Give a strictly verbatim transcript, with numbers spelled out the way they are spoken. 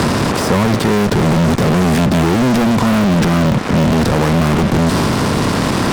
سال که تولید محتوای ویدیویی اینجا میکنم، اینجا هم محتوای مربوط به